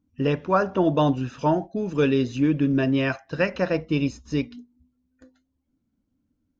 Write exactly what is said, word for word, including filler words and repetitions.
Les poils tombants du front couvrent les yeux d'une manière très caractéristique.